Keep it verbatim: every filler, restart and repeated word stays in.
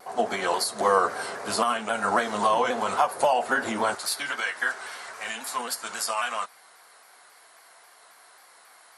Automobiles were designed under Raymond Loewy, and when Huff faltered, he went to Studebaker and influenced the design on